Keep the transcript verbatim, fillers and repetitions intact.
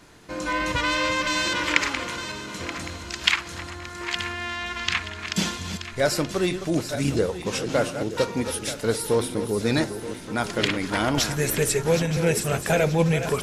Ja sam prvi put video košarkašku utakmicu četrdeset osme godine na Kalemegdanu. šezdeset treće godine bili smo na Karaburni.